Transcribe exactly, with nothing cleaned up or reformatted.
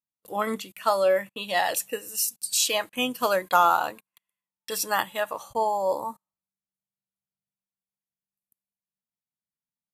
orangey color he has, because this champagne colored dog does not have a hole.